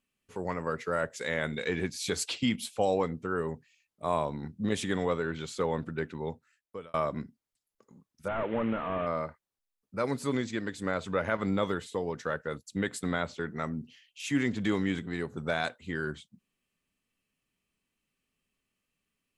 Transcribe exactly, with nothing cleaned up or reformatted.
for one of our tracks, and it, it just keeps falling through. Um, Michigan weather is just so unpredictable. But um, that one, uh, that one still needs to get mixed and mastered. But I have another solo track that's mixed and mastered, and I'm shooting to do a music video for that here